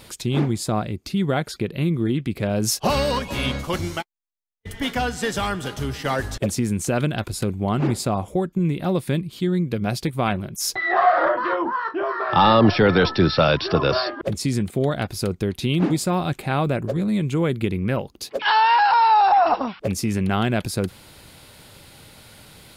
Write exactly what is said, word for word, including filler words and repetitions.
sixteen, we saw a T-Rex get angry because oh, he couldn't because his arms are too short. In season seven, episode one, we saw Horton the elephant hearing domestic violence. I'm sure there's two sides to this. In season four, episode thirteen, we saw a cow that really enjoyed getting milked. In season nine, episode